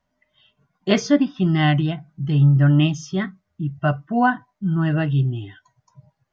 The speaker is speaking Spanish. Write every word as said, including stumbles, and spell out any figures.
Es originaria de Indonesia y Papúa Nueva Guinea.